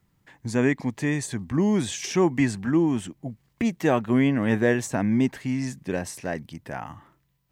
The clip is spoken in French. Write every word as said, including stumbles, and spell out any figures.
Nous avons écouté ce blues, Showbiz Blues, où Peter Green révèle sa maîtrise de la slide guitar.